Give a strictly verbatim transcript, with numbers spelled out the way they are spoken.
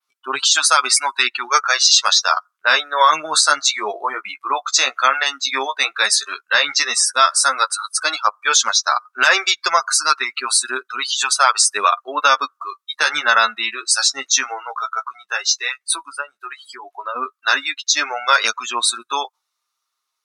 取引所サービスの提供が開始しました。ライン の暗号資産事業及びブロックチェーン関連事業を展開する ライン ジェネシスがさんがつはつかに発表しました。ライン ビットマックスが提供する取引所サービスでは、オーダーブック、板に並んでいる指値注文の価格に対して即座に取引を行う成り行き注文が約定すると、